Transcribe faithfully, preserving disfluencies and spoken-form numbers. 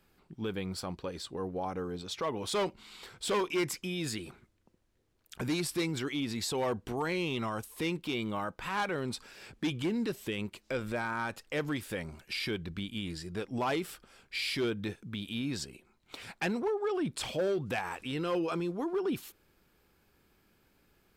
living someplace where water is a struggle. So, so it's easy. These things are easy. So our brain, our thinking, our patterns begin to think that everything should be easy, that life should be easy. And we're really told that, you know, I mean, we're really